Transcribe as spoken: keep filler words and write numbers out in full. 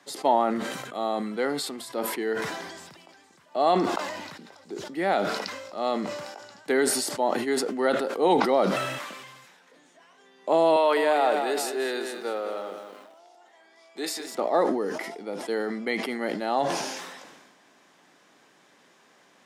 spawn. Um, there's some stuff here. Um, yeah. Um, there's the spawn. Here's we're at the. Oh god. Oh yeah, this is the. This is the artwork that they're making right now.